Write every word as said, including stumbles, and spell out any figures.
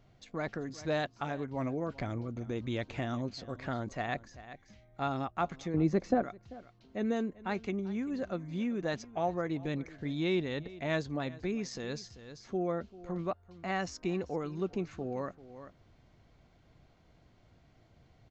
records that I would want to work on, whether they be accounts or contacts, uh, opportunities, et cetera. And then I can use a view that's already been created as my basis for asking or looking for